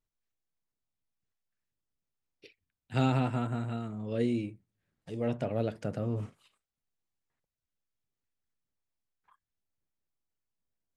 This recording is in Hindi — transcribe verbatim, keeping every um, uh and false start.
हाँ हाँ हाँ हाँ हाँ, वही। भाई बड़ा तगड़ा लगता था वो।